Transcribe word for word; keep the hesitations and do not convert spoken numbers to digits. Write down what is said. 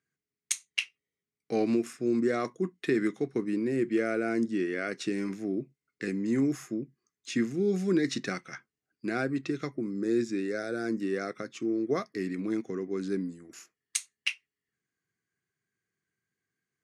Omufumbi akutte ebikopo bina ebya langi eya kyenvu, emmyufu, kivuuvu ne kitaka n'abiteeka ku mmeeza eya langi eya kacungwa erimu enkoloboze emmyufu.